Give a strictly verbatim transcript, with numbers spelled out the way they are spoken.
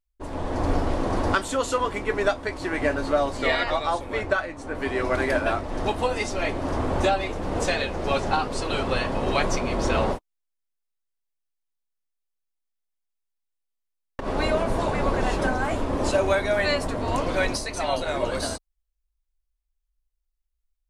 I'm sure someone can give me that picture again as well, so yeah, I'll, I'll feed that into the video when I get that. Well, put it this way, Danny Tennant was absolutely wetting himself. We all thought we were going to die. So we're going, First of all, we're going sixty miles an hour.